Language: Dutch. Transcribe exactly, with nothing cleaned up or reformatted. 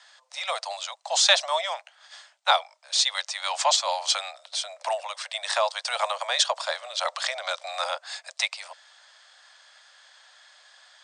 Deloitte-onderzoek kost zes miljoen. Nou, Siewert die wil vast wel zijn, zijn per ongeluk verdiende geld weer terug aan de gemeenschap geven. Dan zou ik beginnen met een, uh, een tikkie van...